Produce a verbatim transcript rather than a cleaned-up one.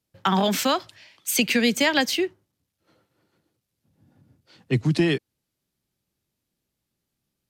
Un renfort sécuritaire là-dessus ? Écoutez...